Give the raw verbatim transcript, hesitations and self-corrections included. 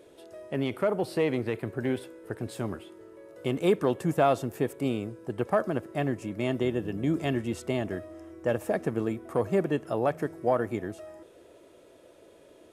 and the incredible savings they can produce for consumers. In April two thousand fifteen, the Department of Energy mandated a new energy standard that effectively prohibited electric water heaters